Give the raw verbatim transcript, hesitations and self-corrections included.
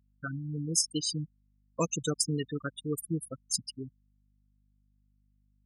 kanonistischen orthodoxen Literatur vielfach zitiert.